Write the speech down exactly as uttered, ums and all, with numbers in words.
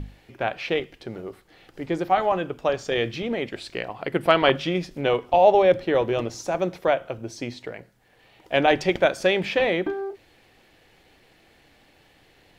that shape to move. Because if I wanted to play, say, a G major scale, I could find my G note all the way up here. I'll be on the seventh fret of the C string. And I take that same shape,